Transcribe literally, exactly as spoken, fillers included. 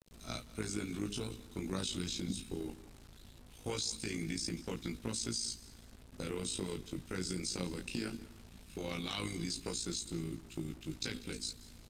Uh, President Ruto, congratulations for hosting this important process, but also to President Salva Kiir for allowing this process to, to, to take place.